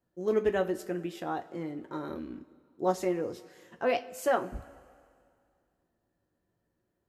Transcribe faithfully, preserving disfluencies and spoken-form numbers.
A little bit of it's going to be shot in um, Los Angeles. Okay, so